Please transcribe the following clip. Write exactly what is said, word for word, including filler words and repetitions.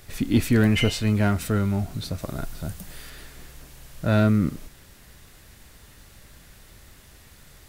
if if you're interested in going through them all and stuff like that. So, um,